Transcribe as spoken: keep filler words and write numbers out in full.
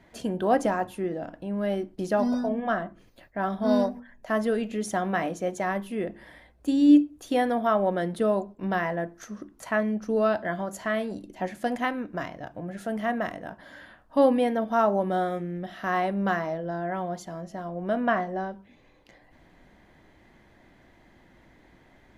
挺多家具的，因为比较空嘛、嗯、然后他就一直想买一些家具、嗯、第一天的话我们就买了餐桌然后餐椅，他是分开买的，我们是分开买的。后面的话我们还买了，让我想想，我们买了